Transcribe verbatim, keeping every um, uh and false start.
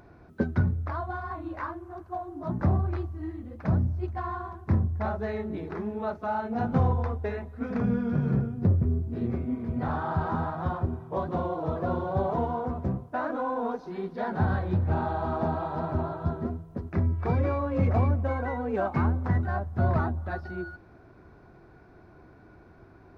風に噂が乗ってくるみんな踊ろう楽しいじゃないか今宵踊ろうよあなたと私